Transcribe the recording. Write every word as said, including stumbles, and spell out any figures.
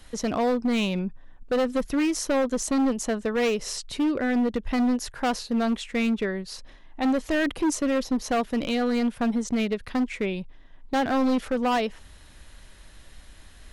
is an old name, but of the three sole descendants of the race, two earn the dependent's crust among strangers, and the third considers himself an alien from his native country, not only for life,